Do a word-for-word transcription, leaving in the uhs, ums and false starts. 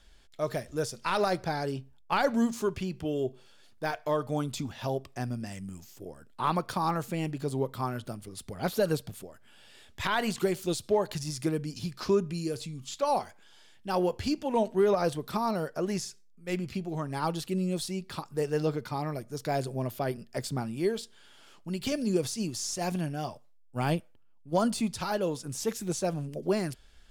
Okay, listen, I like Paddy. I root for people that are going to help M M A move forward. I'm a Conor fan because of what Conor's done for the sport. I've said this before. Paddy's great for the sport because he's going to be, he could be a huge star. Now, what people don't realize with Conor, at least maybe people who are now just getting U F C, they, they look at Conor like this guy hasn't won a fight in X amount of years. When he came to the U F C, he was seven and oh, right? Won two titles and six of the seven wins.